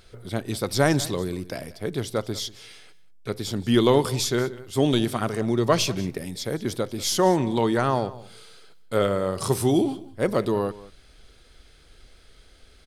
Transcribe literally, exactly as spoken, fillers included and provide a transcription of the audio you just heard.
is dat zijnsloyaliteit. Hè? Dus dat is, dat is een biologische, zonder je vader en moeder was je er niet eens. Hè? Dus dat is zo'n loyaal uh, gevoel, hè, waardoor